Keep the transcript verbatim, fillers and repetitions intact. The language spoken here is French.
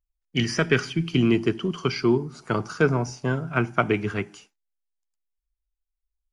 Il s'aperçut qu'il n'était autre chose qu'un très ancien alphabet grec.